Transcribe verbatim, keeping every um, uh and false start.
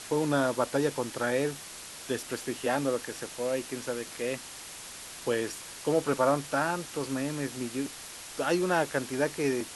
fue una batalla contra él, desprestigiando lo que se fue y quién sabe qué. Pues cómo prepararon tantos memes, hay una cantidad que